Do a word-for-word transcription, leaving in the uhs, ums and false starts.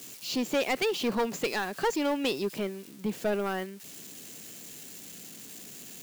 she say I think she homesick ah cause you know maid you can different one